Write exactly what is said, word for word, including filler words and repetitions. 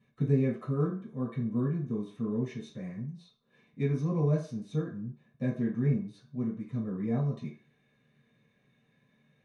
Could they have curbed or converted those ferocious bands? It is little less than certain that their dreams would have become a reality.